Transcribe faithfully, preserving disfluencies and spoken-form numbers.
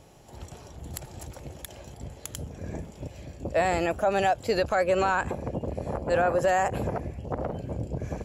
And I'm coming up to the parking lot that I was at.